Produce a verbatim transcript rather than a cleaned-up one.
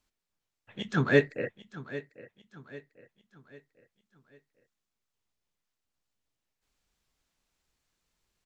Então, é, é, então, é, é, então, é, é, então, é, é, então, é,